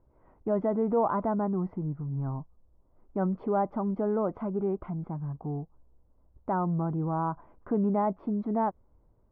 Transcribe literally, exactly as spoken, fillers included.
여자들도 아담한 옷을 입으며 염치와 정절로 자기를 단장하고 따옴머리와 금이나 진주나